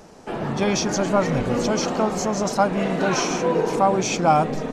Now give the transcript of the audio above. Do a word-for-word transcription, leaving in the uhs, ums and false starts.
Dzieje się coś ważnego, coś, to, co zostawi dość trwały ślad.